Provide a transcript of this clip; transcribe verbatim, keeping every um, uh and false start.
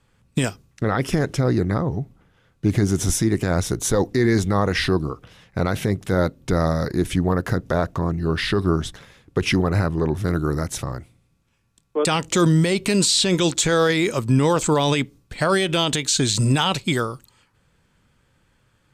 Yeah. And I can't tell you no, because it's acetic acid. So it is not a sugar. And I think that uh, if you want to cut back on your sugars, but you want to have a little vinegar, that's fine. Doctor Macon Singletary of North Raleigh Periodontics is not here.